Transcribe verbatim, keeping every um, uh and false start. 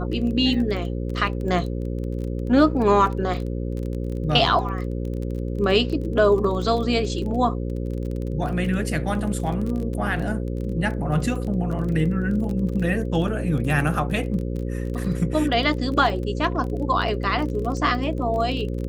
bim bim này, thạch này, nước ngọt này, vâng. kẹo này. Mấy cái đồ, đồ râu ria thì chị mua. Gọi mấy đứa trẻ con trong xóm qua nữa, nhắc bọn nó trước, không bọn nó đến hôm đấy tối nó lại ở nhà nó học hết. Hôm đấy là thứ bảy thì chắc là cũng gọi cái là chúng nó sang hết thôi.